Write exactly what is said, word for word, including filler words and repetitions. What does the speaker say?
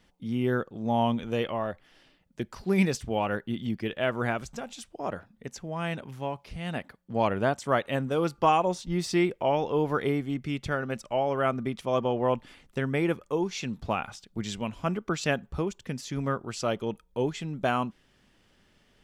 year long. They are the cleanest water you could ever have. It's not just water. It's Hawaiian volcanic water. That's right. And those bottles you see all over A V P tournaments all around the beach volleyball world, they're made of ocean plast, which is one hundred percent post-consumer recycled ocean-bound